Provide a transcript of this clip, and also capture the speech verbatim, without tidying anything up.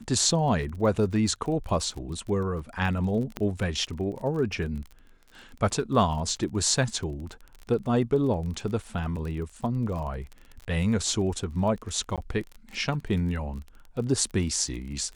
decide whether these corpuscles were of animal or vegetable origin, but at last it was settled that they belonged to the family of fungi, being a sort of microscopic champignon of the species